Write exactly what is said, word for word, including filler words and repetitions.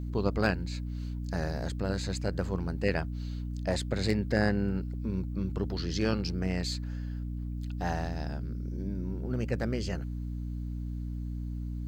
Podaplans, eh, el Pla de l'Estat de Formentera, es presenten mm, proposicions més eh, una miqueta més generals